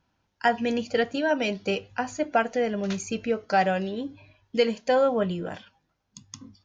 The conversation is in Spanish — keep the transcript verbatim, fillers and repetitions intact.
Administrativamente hace parte del municipio Caroní del estado Bolívar.